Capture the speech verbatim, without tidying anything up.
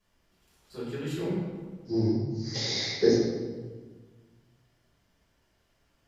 So in die Richtung. Mhm. Es,